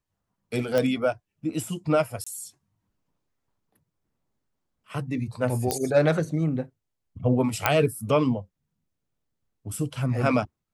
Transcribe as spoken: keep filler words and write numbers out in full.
الغريبه دي صوت نفس، حد طب بيتنفس. وده نفس مين ده؟ هو مش عارف، ضلمه وصوت حلو. همهمه.